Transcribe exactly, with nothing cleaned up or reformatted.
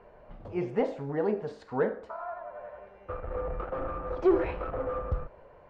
Is this really the script? Do it.